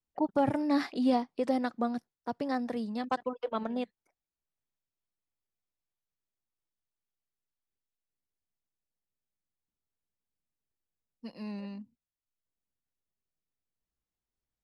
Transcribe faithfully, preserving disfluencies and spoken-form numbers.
Aku pernah, iya, itu enak banget. Tapi ngantrinya empat puluh lima menit. Mm-mm.